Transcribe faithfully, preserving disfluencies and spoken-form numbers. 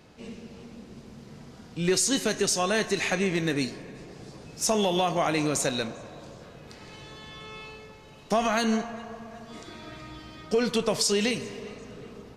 لصفة صلاة الحبيب النبي صلى الله عليه وسلم. طبعا قلت تفصيلي